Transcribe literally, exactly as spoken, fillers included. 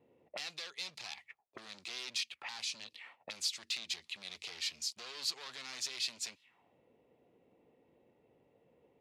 and their impact through engaged, passionate, and strategic communications. Those organizations